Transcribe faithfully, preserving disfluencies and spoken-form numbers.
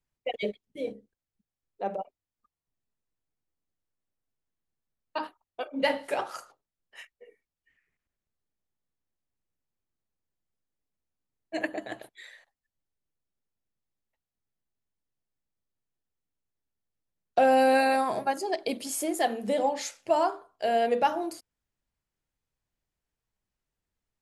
C'est répété là-bas. Ah, d'accord. Euh, on va dire épicé, ça me dérange pas. Euh, mais par contre,